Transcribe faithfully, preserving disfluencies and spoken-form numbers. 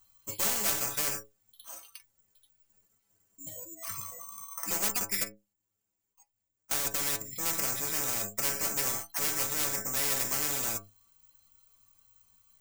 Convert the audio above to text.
Lo pueden hacer. Lo bueno es que ah, también tuve francés en la prepa, no, tuve francés en la secundaria y alemán en la